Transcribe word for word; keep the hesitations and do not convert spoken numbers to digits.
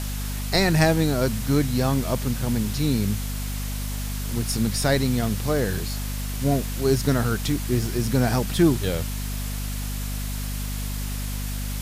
and having a good young up-and-coming team with some exciting young players won't is going to hurt too is is going to help too. Yeah.